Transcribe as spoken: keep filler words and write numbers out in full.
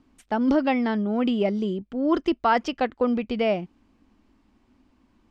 ಸ್ತಂಭಗಳ್ನ ನೋಡಿ ಅಲ್ಲಿ ಪೂರ್ತಿ ಪಾಚಿ ಕಟ್ಕೊಂಡ್ಬಿಟಿದೆ.